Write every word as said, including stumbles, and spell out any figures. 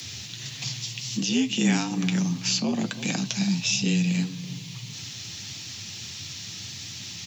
Дикий ангел, сорок пятая серия.